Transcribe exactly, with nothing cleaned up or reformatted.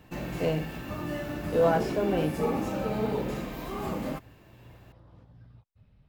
É, eu acho também.